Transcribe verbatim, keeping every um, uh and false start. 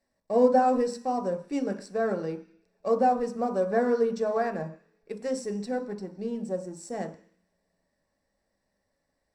O thou his father, Felix, verily, O thou his mother, verily, Joanna, if this interpreted means as is said.